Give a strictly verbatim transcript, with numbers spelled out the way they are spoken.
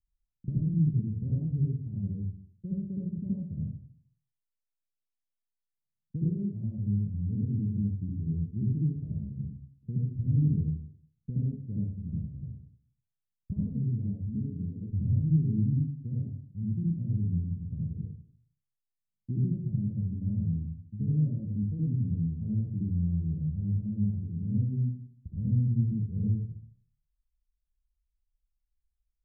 Welcome to the Broadway title, Don't Put a Small Stuff. The late author and motivational speaker Richard Carlson first penned the words, "Don't sweat small stuff." Part of his life's mission was to help people reduce stress and keep everything in perspective. With this concept in mind, there are important things I want you to remind you of as I navigate marriage, parenting, work,